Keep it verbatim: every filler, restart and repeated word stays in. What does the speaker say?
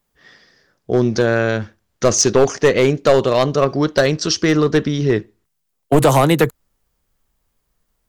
Und äh, dass sie doch den einen oder anderen guten Einzelspieler dabei haben. Oder habe ich den